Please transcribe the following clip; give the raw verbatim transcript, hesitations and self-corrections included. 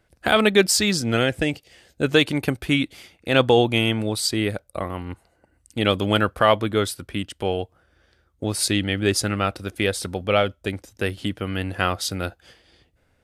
having a good season, and I think that they can compete in a bowl game. We'll see. Um, you know, the winner probably goes to the Peach Bowl. We'll see. Maybe they send them out to the Fiesta Bowl, but I would think that they keep them in-house in the